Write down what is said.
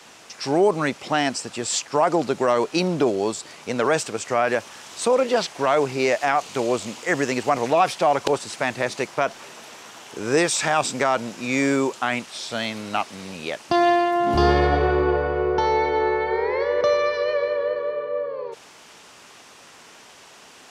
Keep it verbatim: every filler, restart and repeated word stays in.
Extraordinary plants that just struggle to grow indoors in the rest of Australia sort of just grow here outdoors, and everything is wonderful. Lifestyle, of course, is fantastic, but this house and garden, you ain't seen nothing yet.